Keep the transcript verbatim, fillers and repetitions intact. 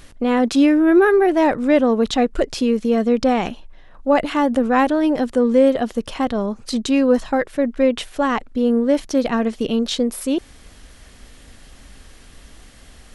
Now, do you remember that riddle which I put to you the other day? What had the rattling of the lid of the kettle to do with Hartford Bridge Flat being lifted out of the ancient sea?